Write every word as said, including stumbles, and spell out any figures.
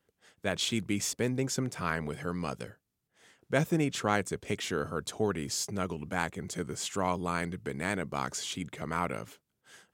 that she'd be spending some time with her mother. Bethany tried to picture her tortie snuggled back into the straw-lined banana box she'd come out of.